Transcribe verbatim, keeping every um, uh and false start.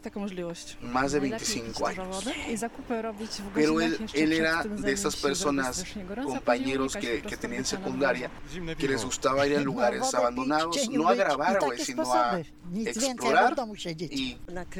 más de veinticinco años. Pero él, él era de esas personas, compañeros que, que tenían secundaria, que les gustaba ir a lugares abandonados, no a grabar, güey, sino a explorar y